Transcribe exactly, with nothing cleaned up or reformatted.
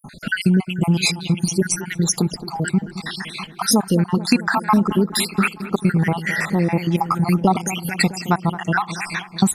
w związku z tym tytułem. Poza tym kilka nagród innych jak najbardziej oczekiwanego